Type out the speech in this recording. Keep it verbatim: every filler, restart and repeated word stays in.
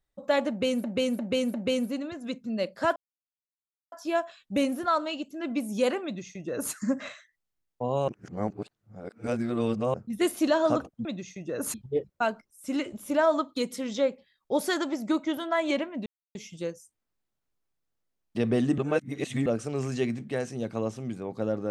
helikopterde benzin, benzin, benzin, benzinimiz bittiğinde, Katya benzin almaya gittiğinde biz yere mi düşeceğiz? Aa, bize silah alıp mı düşeceğiz? Bak sil silah alıp getirecek. O sırada biz gökyüzünden yere mi düşeceğiz? Ya belli bir geçmiş bıraksın, hızlıca gidip gelsin, yakalasın bizi. O kadar da